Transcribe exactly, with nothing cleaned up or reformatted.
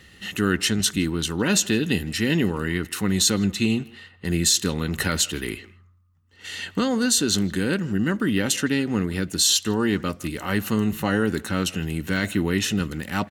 Durachinsky was arrested in January of twenty seventeen, and he's still in custody. Well, this isn't good. Remember yesterday when we had the story about the iPhone fire that caused an evacuation of an Apple